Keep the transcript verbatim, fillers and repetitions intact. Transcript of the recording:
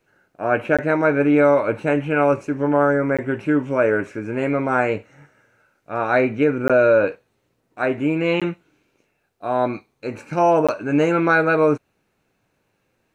Uh, check out my video, attention all Super Mario Maker two players, because the name of my, uh, I give the I D name, um, it's called, the name of my level is